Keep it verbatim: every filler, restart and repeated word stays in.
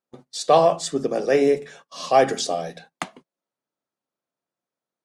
Starts with the maleic hydrazide.